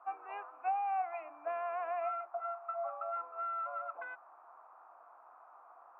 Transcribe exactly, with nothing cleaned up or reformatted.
this very night.